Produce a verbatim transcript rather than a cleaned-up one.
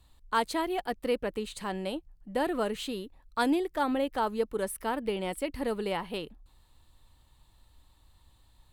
आचार्य अत्रे प्रतिष्ठानने दरवर्षी अनिल कांबळे काव्य पुरस्कार देण्याचे ठरवले आहे.